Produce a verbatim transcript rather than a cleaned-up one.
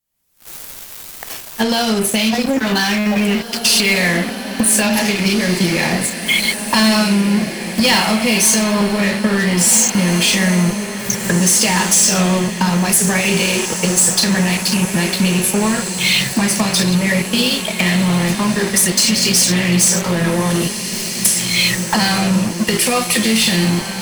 Hello, thank you for allowing me to share. So happy to be here with you guys. Um, yeah, okay, so what I've heard is, you know, sharing the stats. So uh, my sobriety date is September nineteenth, nineteen eighty-four. My sponsor is Mary P, and my home group is the Tuesday Serenity Circle in Awani. Um, the twelfth tradition